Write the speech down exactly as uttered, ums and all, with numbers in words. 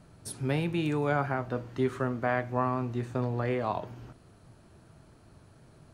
Maybe you will have the different background, different layout.